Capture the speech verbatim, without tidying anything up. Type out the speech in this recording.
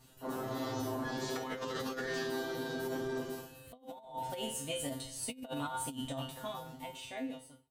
For more, please visit super marcy dot com and show your support.